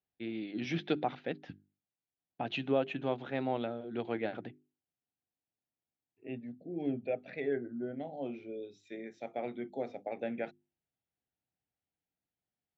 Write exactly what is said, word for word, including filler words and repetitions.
et juste parfaite, bah, tu dois tu dois vraiment la le regarder. Et du coup, heu, d'après le nom, je c'est ça parle de quoi? Ça parle d'un gar